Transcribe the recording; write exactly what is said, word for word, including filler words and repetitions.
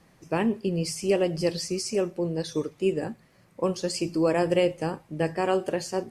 Participant inicia l'exercici al punt de sortida, on se situarà dreta de cara al traçat